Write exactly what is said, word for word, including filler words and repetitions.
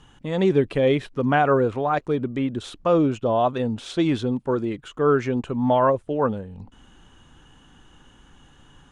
In either case, the matter is likely to be disposed of in season for the excursion tomorrow forenoon.